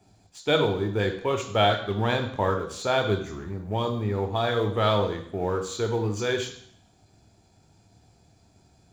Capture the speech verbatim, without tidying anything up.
Steadily, they pushed back the rampart of savagery and won the Ohio Valley for civilization.